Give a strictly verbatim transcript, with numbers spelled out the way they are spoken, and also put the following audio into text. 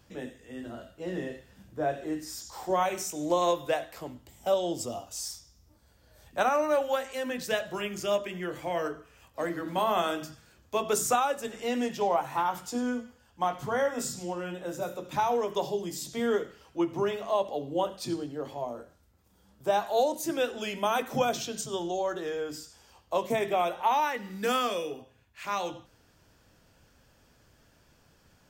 in, uh, in it that it's Christ's love that compels us. And I don't know what image that brings up in your heart or your mind, but besides an image or a have to, my prayer this morning is that the power of the Holy Spirit would bring up a want to in your heart. That ultimately my question to the Lord is, okay, God, I know how